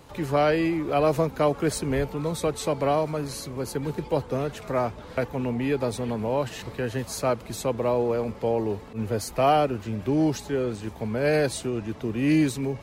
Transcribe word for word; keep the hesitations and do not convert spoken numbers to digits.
que vai alavancar o crescimento não só de Sobral, mas vai ser muito importante para a economia da Zona Norte, porque a gente sabe que Sobral é um polo universitário, de indústrias, de comércio, de turismo,